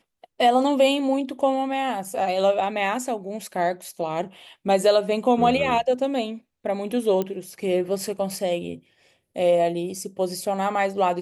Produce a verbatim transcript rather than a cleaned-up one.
Ela não vem muito como ameaça. Ela ameaça alguns cargos, claro, mas ela vem como Uhum. aliada também para muitos outros, que você consegue é, ali se posicionar mais do lado.